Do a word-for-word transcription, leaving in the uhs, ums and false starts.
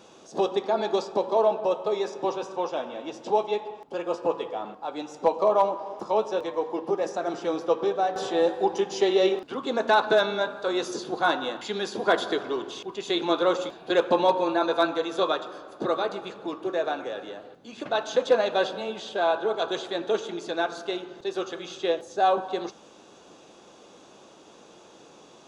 Spotykamy Go z pokorą, bo to jest Boże stworzenie. Jest człowiek, którego spotykam. A więc z pokorą wchodzę w Jego kulturę, staram się zdobywać, uczyć się jej. Drugim etapem to jest słuchanie. Musimy słuchać tych ludzi, uczyć się ich mądrości, które pomogą nam ewangelizować, wprowadzić w ich kulturę Ewangelię. I chyba trzecia, najważniejsza droga do świętości misjonarskiej to jest oczywiście całkiem